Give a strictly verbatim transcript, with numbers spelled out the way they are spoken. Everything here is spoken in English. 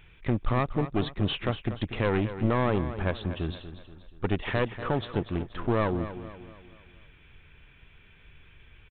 compartment was constructed to carry nine passengers, but it had constantly twelve.